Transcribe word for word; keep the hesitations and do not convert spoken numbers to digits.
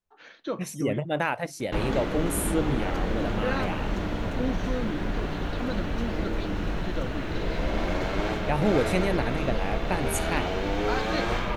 就他写那么大，他写了一个公司名，我的妈呀！公司名就是他们的公司的品牌就叫瑞幸。然后我天天拿那个来拌菜。啊，对。